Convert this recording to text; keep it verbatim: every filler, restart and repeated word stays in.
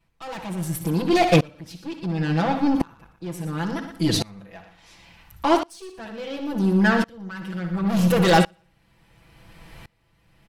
Hola Casa Sostenibile, ed eccoci qui in una nuova puntata. Io sono Anna. Io sono Andrea. Oggi parleremo di un altro macro argomento della